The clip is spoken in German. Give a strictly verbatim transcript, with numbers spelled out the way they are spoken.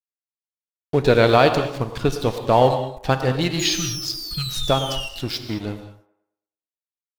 Unter der Leitung von Christoph Daum fand er nie die Chance, konstant zu spielen.